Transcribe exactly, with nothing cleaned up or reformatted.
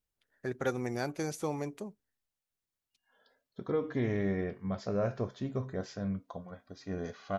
el predominante en este momento. Yo creo que más allá de estos chicos que hacen como una especie de fan